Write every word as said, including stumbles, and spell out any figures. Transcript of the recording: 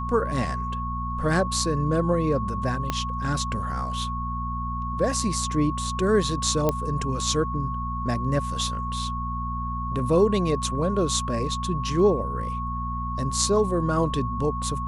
upper end, perhaps in memory of the vanished Astor House, Vesey Street stirs itself into a certain magnificence, devoting its window space to jewelry and silver-mounted books of